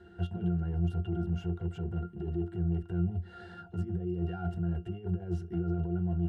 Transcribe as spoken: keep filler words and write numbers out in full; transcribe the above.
És nagyon nehéz most a turizmussal kapcsolatban egyébként még tenni. Az idei egy átmeneti év, de ez igazából nem a mi